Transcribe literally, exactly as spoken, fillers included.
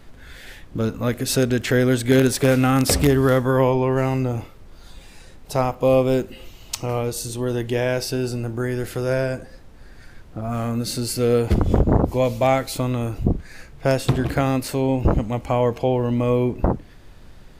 But like I said, the trailer's good. It's got non-skid rubber all around the top of it. Uh, this is where the gas is and the breather for that. Um, this is the glove box on the passenger console. Got my power pole remote.